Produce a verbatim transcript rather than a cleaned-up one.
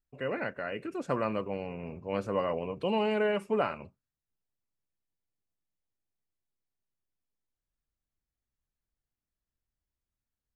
Que ven acá, ¿y qué tú estás hablando con, con ese vagabundo? Tú no eres fulano.